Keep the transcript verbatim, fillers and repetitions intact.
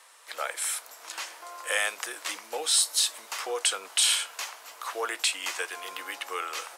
life. And the most important quality that an individual